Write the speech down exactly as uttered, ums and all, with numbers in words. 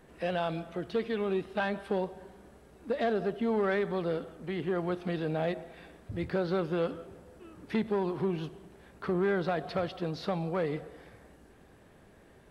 And I'm particularly thankful, Etta, that you were able to be here with me tonight because of the people whose careers I touched in some way.